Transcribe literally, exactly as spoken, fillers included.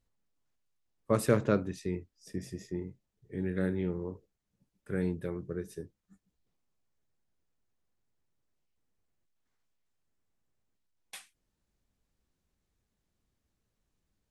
Fue hace bastante, sí, sí, sí, sí. En el año treinta me parece.